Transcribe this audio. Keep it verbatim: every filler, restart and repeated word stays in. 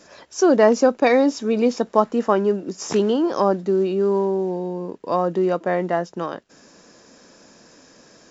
So does your parents really supportive on you singing, or do you or do your parent does not?